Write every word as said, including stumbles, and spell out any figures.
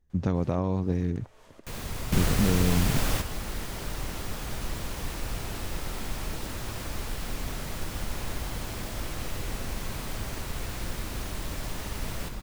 agotados de, de, de